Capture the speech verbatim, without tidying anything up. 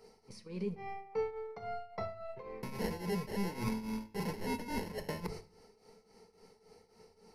It's rated.